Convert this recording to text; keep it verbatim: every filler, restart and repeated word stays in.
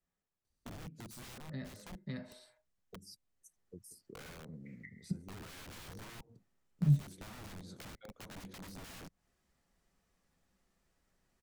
sozusagen. Ja, ja. Als, als, ähm, ist das diese